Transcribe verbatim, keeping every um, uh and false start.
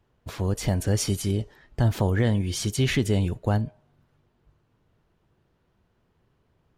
府谴责袭击，但否认与袭击事件有关。